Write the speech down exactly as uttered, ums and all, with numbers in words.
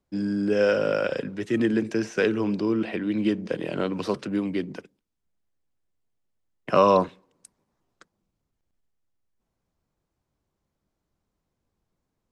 ال- البيتين اللي انت لسه قايلهم دول حلوين جدا، يعني انا اتبسطت بيهم جدا. اه.